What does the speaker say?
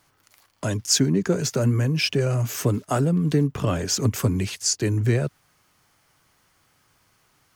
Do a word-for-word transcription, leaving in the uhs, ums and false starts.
Ein Zyniker ist ein Mensch, der von allem den Preis und von nichts den Wert